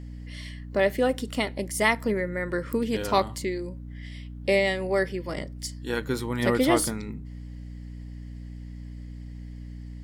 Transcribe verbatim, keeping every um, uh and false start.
But I feel like he can't exactly remember who he yeah. talked to and where he went. Yeah, because when you like were talking... Just...